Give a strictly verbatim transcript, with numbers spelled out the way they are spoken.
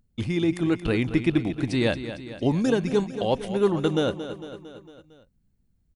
ഡൽഹിയിലേക്കുള്ള train ticket book ചെയ്യാൻ ഒന്നിലധികം ഓപ്ഷനുകൾ ഉണ്ടെന്ന്